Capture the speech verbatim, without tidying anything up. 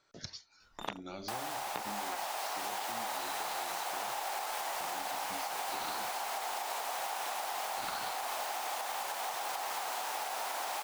Another